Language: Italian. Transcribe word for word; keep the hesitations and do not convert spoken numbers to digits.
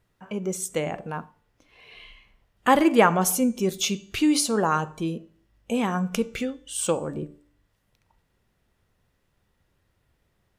ed esterna. Arriviamo a sentirci più isolati e anche più soli.